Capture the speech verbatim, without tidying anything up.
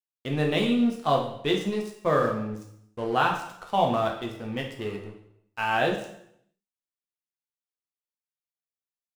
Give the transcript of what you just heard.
In the names of business firms, the last comma is omitted, as